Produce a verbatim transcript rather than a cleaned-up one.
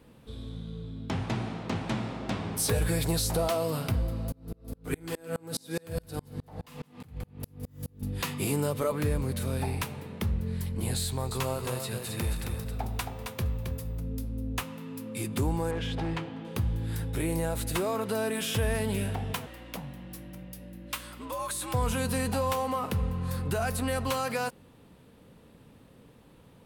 Церковь не стала примером и светом, и на проблемы твои не смогла дать ответа. И думаешь ты, приняв твердое решение, Бог сможет и дома дать мне благо.